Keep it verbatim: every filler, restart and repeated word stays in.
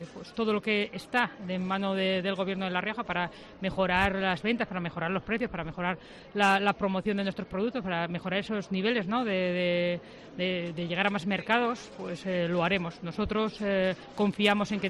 Pues todo lo que está en mano de, del Gobierno de La Rioja para mejorar las ventas, para mejorar los precios, para mejorar la, la promoción de nuestros productos, para mejorar esos niveles, ¿no?, de, de, de, de llegar a más mercados, pues eh, lo haremos. Nosotros eh, confiamos en que